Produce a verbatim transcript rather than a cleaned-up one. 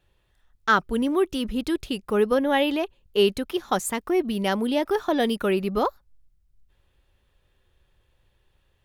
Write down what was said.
আপুনি মোৰ টিভিটো ঠিক কৰিব নোৱাৰিলে এইটো কি সঁচাকৈয়ে বিনামূলীয়াকৈ সলনি কৰি দিব?